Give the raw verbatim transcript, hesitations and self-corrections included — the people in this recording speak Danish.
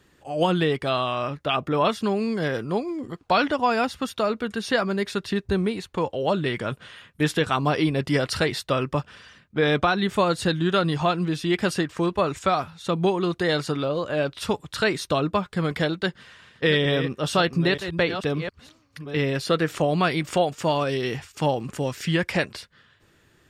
overlægger. Der blev også nogle, øh, nogle bolde røg også på stolpe. Det ser man ikke så tit. Det er mest på overlæggeren, hvis det rammer en af de her tre stolper. Bare lige for at tage lytteren i hånden, hvis I ikke har set fodbold før, så målet det er altså lavet af to, tre stolper, kan man kalde det. Øh, og så et net bag dem. Øh, så det former en form for, øh, form for firkant.